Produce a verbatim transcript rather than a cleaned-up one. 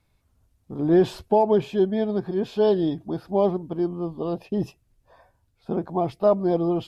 Лишь с помощью мирных решений мы сможем предотвратить широкомасштабные разрушения.